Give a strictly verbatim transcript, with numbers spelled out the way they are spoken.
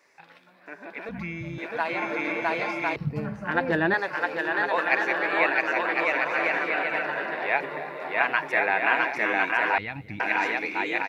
Itu di tayang di tayang anak jalanan anak jalanan oh R C P I R C P I ya ya anak jalanan anak jalanan tayang di tayang